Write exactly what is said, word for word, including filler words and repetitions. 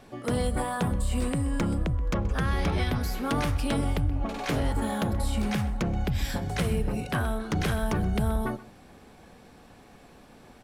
Without you, I am smoking. Without you, baby, I'm not alone.